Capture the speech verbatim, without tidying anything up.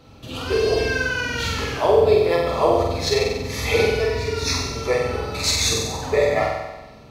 Augen werden auch diese väterliche Zuwendung, die sie so gut beherrscht.